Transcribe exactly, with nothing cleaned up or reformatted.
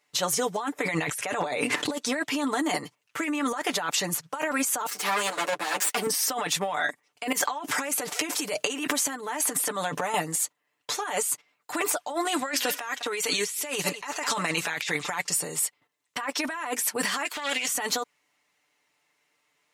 you'll want for your next getaway, like European linen, premium luggage options, buttery soft Italian leather bags, and so much more. And it's all priced at fifty to eighty percent less than similar brands. Plus, Quince only works with factories that use safe and ethical manufacturing practices. Pack your bags with high-quality essentials